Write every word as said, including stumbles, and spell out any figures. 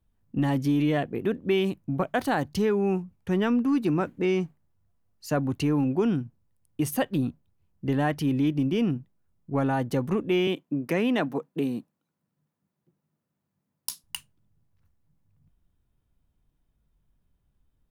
Najeeriyaɓe ɗuuɗɓe mbaɗataa tewu to nyamnduuji maɓɓe sabu tewu ngun e saɗi nde laati leydi ndin walaa jaɓruɗe ngayna boɗɗe.